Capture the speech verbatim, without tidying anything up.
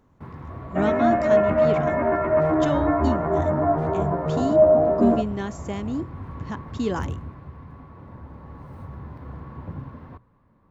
Rama Kannibiran, Zhou Yingnan, and P. Govindasamy Pillai.